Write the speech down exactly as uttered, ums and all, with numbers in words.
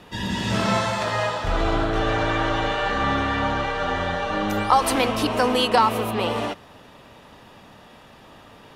Ultimate, keep the League off of me.